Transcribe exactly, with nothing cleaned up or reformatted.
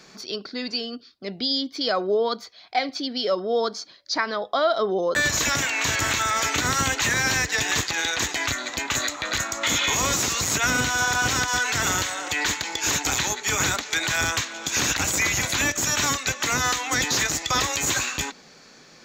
including the B E T Awards, M T V Awards, Channel O Awards.